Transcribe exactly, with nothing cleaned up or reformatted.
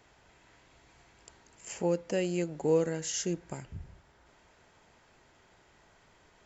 фото егора шипа